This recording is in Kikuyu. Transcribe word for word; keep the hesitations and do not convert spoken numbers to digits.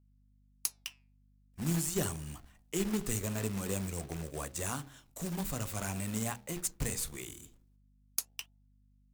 Museum emita igana rimwe rĩa mĩrongo mũgwanja kuma barabara nene ya Expressway.